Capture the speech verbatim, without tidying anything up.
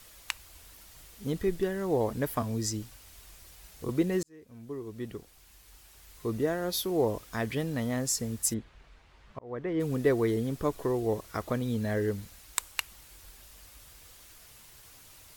Nipa biara wɔ ne fahozi. Obi ne dze mboro obi do. Obiara so wɔ adwen na nyansa nti. Ɔwɔ dɛ yehu dɛ wɔyɛ nyimpa koro wɔ akɔne nyinara mu.